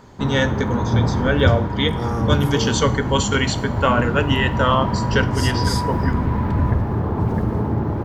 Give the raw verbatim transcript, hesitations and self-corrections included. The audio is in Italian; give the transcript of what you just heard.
di niente quando sto insieme agli altri, ah, quando invece so che posso rispettare la dieta cerco di essere un po' più